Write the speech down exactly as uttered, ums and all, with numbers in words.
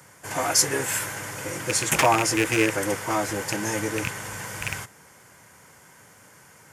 positive. Okay, this is positive here. If I go positive to negative,